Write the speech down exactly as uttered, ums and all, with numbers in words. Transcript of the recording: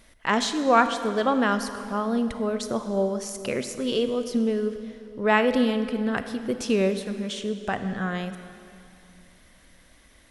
As she watched the little mouse crawling towards the hole, scarcely able to move, Raggedy Ann could not keep the tears from her shoe button eyes.